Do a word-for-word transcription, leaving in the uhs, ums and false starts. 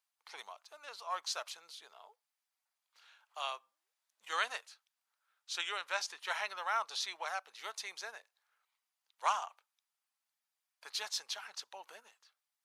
pretty much. And there's are exceptions, you know. Uh, you're in it. So you're invested. You're hanging around to see what happens. Your team's in it. Rob, the Jets and Giants are both in it.